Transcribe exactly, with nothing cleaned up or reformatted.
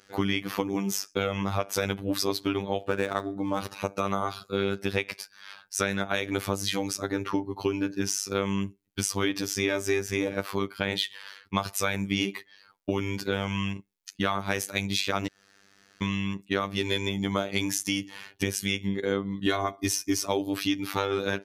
Kollege von uns ähm, hat seine Berufsausbildung auch bei der Ergo gemacht, hat danach äh, direkt seine eigene Versicherungsagentur gegründet, ist ähm, bis heute sehr, sehr, sehr erfolgreich, macht seinen Weg und ähm, ja, heißt eigentlich ja nicht, ähm, ja, wir nennen ihn immer Engsti, deswegen ähm, ja, ist, ist auch auf jeden Fall äh,